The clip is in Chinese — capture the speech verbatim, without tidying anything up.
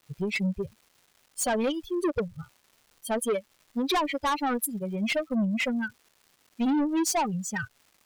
补贴生变。小爷一听就懂了，小姐，您这样是搭上了自己的人生和名声啊。林云微笑一下，